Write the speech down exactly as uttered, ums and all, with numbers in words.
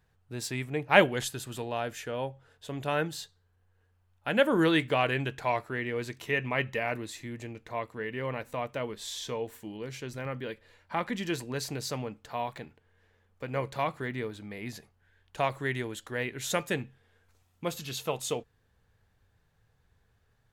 this evening. I wish this was a live show sometimes. I never really got into talk radio as a kid. My dad was huge into talk radio, and I thought that was so foolish. As then I'd be like, how could you just listen to someone talking? But no, talk radio is amazing. Talk radio is great. There's something, must have just felt so